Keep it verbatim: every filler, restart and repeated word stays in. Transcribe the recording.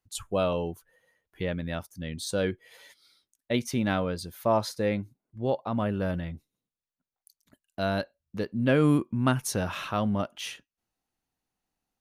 twelve p m in the afternoon. So eighteen hours of fasting. What am I learning? Uh, that no matter how much